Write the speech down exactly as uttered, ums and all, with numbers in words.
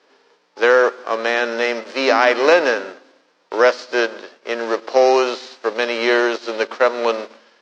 There, a man named V I Lenin rested in repose for many years in the Kremlin